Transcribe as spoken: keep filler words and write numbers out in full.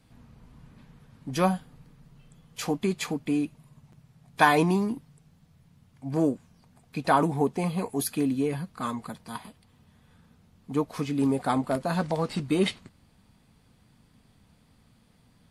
जो छोटे छोटे टाइनी वो कीटाणु होते हैं उसके लिए यह काम करता है, जो खुजली में काम करता है। बहुत ही बेस्ट